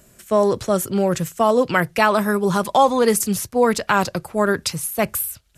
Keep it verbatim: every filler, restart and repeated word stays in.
Full plus more to follow. Mark Gallagher will have all the latest in sport at a quarter to six.